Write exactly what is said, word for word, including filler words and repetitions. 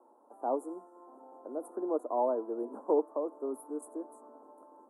a thousand, and that's pretty much all I really know about those distance.